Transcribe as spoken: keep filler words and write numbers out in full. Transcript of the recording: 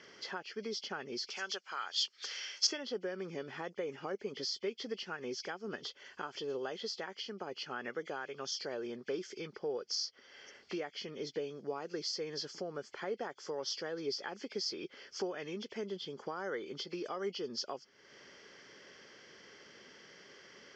touch with his Chinese counterpart. Senator Birmingham had been hoping to speak to the Chinese government after the latest action by China regarding Australian beef imports. The action is being widely seen as a form of payback for Australia's advocacy for an independent inquiry into the origins of